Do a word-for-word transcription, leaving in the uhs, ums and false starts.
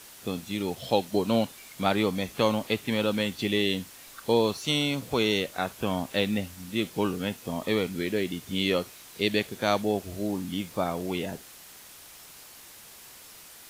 don jiro hogbo no Mario meton etimelo menjele o sin hwe aton ene di polo meton ewe nwedo editi yo ebe kaka bo ku liva we at